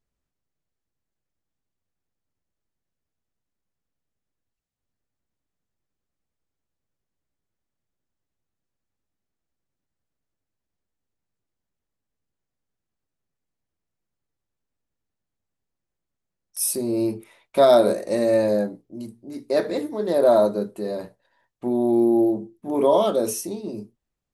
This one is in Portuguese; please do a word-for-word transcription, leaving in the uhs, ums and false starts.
Sim, cara, é, e- e é bem remunerado até. Por, por hora, sim.